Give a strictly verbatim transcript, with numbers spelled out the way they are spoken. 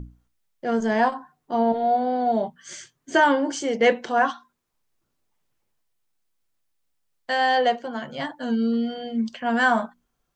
여자야? 어, 그 사람 혹시 래퍼야? 에, 래퍼는 아니야? 음, 그러면